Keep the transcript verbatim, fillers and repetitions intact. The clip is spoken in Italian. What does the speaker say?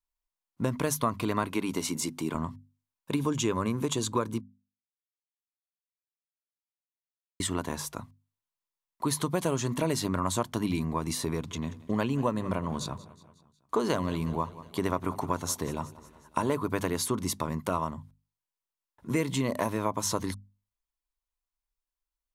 Ben presto anche le margherite si zittirono. Rivolgevano invece sguardi sulla testa. Questo petalo centrale sembra una sorta di lingua, disse Vergine, una lingua membranosa. Cos'è una lingua? Chiedeva preoccupata Stella. A lei quei petali assurdi spaventavano. Vergine aveva passato il